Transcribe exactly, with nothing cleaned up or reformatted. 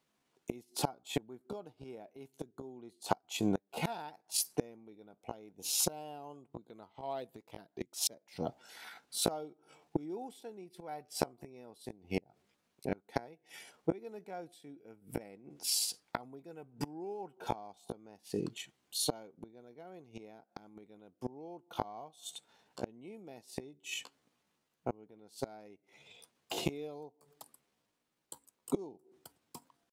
is touching, we've got here, if the ghoul is touching the cat, then we're going to play the sound, we're going to hide the cat, et cetera. So we also need to add something else in here. Okay, we're going to go to events and we're going to broadcast a message. So we're going to go in here and we're going to broadcast a new message, and we're going to say kill ghoul.